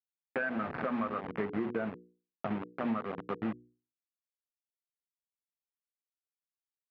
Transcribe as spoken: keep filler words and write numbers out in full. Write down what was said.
كان ثمرا جيدا أم ثمرا رديئا؟